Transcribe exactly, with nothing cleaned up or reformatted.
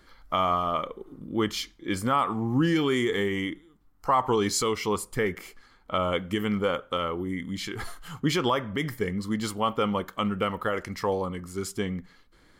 uh, which is not really a properly socialist take, uh, given that uh, we we should we should like big things. We just want them like under democratic control and existing